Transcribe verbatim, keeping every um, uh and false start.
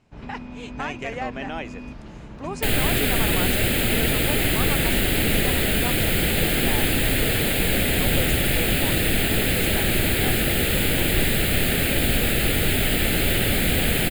Näin kertoo me naiset. Plus, että on sitä varmaan se, että jos on kovin mamakas, niin sitä ei jaksa kestää nopeasti tempoon. Kestää